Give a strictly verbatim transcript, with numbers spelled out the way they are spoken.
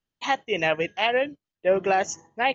Had dinner with Aaron Douglas Knight.